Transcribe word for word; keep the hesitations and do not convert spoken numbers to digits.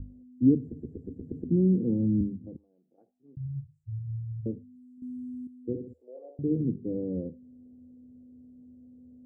und hat meinen Praktikum sechs Monate mit der